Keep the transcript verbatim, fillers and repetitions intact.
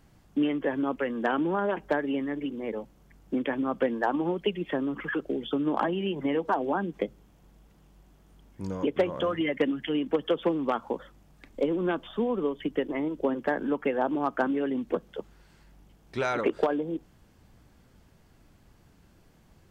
Mientras no aprendamos a gastar bien el dinero, mientras no aprendamos a utilizar nuestros recursos, no hay dinero que aguante. No, y esta no historia hay. de que nuestros impuestos son bajos, es un absurdo si tenés en cuenta lo que damos a cambio del impuesto. Claro. Porque, ¿cuál es?